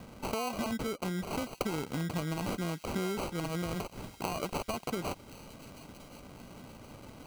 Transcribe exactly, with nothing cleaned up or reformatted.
four hundred fifty international cruise liners are expected